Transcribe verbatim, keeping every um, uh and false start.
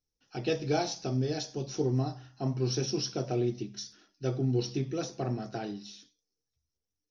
Aquest gas també es pot formar en processos catalítics de combustibles per metalls.